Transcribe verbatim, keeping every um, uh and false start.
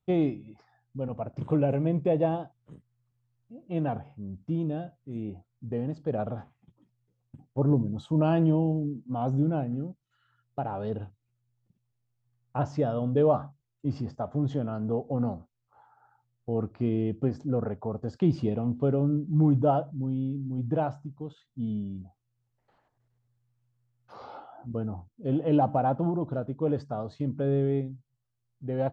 que, bueno, particularmente allá en Argentina, eh, deben esperar por lo menos un año, más de un año, para ver hacia dónde va y si está funcionando o no. Porque pues los recortes que hicieron fueron muy, muy, muy drásticos y, bueno, el, el aparato burocrático del Estado siempre debe, debe